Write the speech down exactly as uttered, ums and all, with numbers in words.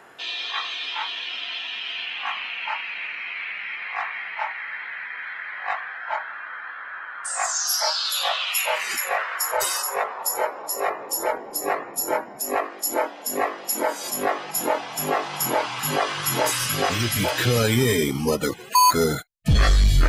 Yippee-ki-yay, motherfucker.